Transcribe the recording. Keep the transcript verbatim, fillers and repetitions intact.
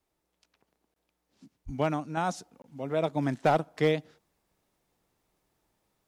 Bueno, nada, volver a comentar que